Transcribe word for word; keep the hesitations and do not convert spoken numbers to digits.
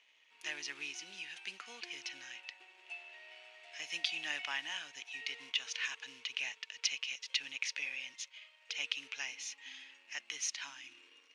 There is a reason you have been called here tonight. I think you know by now that you didn't just happen to get a ticket to an experience taking place at this time